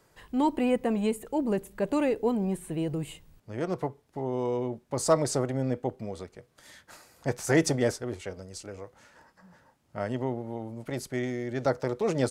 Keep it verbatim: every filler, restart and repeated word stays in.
Но при этом есть область, в которой он не сведущ. Наверное, по, по, по самой современной поп-музыке. Это, за этим я совершенно не слежу. Они, в принципе, редакторы тоже не